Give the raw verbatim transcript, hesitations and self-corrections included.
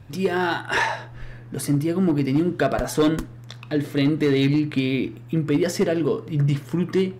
Sentía, lo sentía como que tenía un caparazón al frente de él que impedía hacer algo, el disfrute